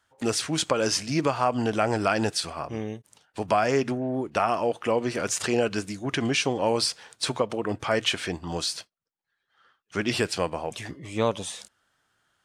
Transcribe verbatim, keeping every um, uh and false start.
das Fußball als Liebe haben, eine lange Leine zu haben. Mhm. Wobei du da auch, glaube ich, als Trainer die gute Mischung aus Zuckerbrot und Peitsche finden musst. Würde ich jetzt mal behaupten. Ja, das